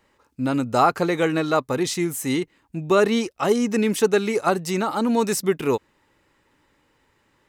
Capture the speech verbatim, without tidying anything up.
ನನ್ ದಾಖಲೆಗಳ್ನೆಲ್ಲ ಪರಿಶೀಲ್ಸಿ ಬರೀ ಐದ್ ನಿಮಿಷ್ದಲ್ಲಿ ಅರ್ಜಿನ ಅನುಮೋದಿಸ್ಬಿಟ್ರು!